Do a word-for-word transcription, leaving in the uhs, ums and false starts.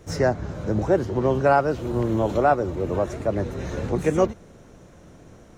de mujeres, unos graves, unos no graves, bueno, básicamente, porque no